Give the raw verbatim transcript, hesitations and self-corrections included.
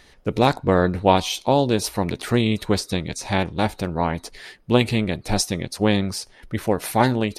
The blackbird watched all this from the tree, twisting its head left and right, blinking and testing its wings, before finally